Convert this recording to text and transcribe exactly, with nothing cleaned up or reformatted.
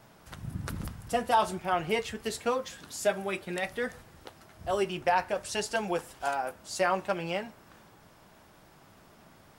ten thousand pound hitch with this coach, seven way connector, L E D backup system with uh, sound coming in.